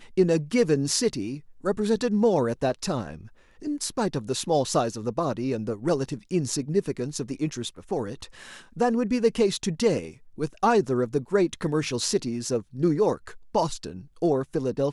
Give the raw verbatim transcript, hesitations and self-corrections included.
in a given city represented more at that time, in spite of the small size of the body and the relative insignificance of the interest before it, than would be the case today with either of the great commercial cities of New York, Boston, or Philadelphia.